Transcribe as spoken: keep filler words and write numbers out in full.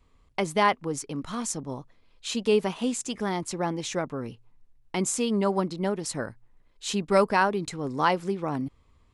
As that was impossible, she gave a hasty glance around the shrubbery, and seeing no one to notice her, she broke out into a lively run.